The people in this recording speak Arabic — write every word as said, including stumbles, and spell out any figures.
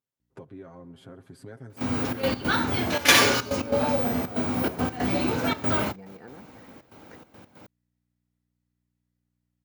طبيعة مش عارف إيه، سمعت عن اسكندرية؟ يعني أنا